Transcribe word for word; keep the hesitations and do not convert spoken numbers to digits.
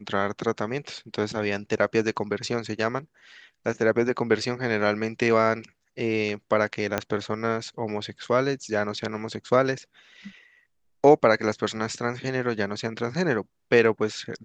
encontrar tratamientos. Entonces habían terapias de conversión, se llaman. Las terapias de conversión generalmente van eh, para que las personas homosexuales ya no sean homosexuales o para que las personas transgénero ya no sean transgénero, pero pues